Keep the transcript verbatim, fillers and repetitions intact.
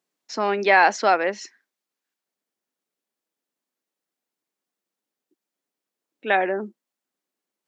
son ya suaves. Claro.